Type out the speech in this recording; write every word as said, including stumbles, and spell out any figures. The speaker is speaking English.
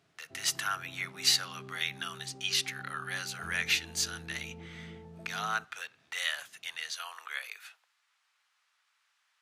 that this time of year we celebrate, known as Easter or Resurrection Sunday, God put death in his own grave.